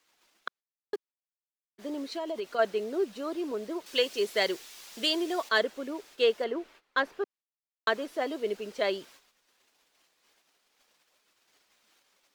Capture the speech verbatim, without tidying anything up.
ఐదు నిమిషాల రికార్డింగ్ను జ్యూరీ ముందు ప్లే చేశారు, దీనిలో అరుపులు, కేకలు, అస్పష్టమైన ఆదేశాలు వినిపించాయి.